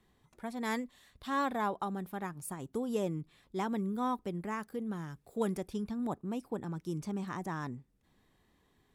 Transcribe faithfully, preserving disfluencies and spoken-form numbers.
เพราะฉะนั้นถ้าเราเอามันฝรั่งใส่ตู้เย็นแล้วมันงอกเป็นรากขึ้นมาควรจะทิ้งทั้งหมดไม่ควรเอามากินใช่ไหมคะอาจารย์